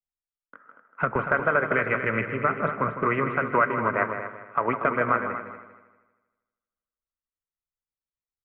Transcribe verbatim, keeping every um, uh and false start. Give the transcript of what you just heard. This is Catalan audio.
Al costat de l'església primitiva es construí un santuari modern, avui també malmès.